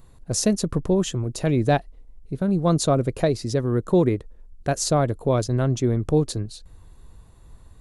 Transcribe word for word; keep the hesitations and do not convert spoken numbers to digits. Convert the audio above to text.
A sense of proportion will tell you that, if only one side of a case is ever recorded, that side acquires an undue importance.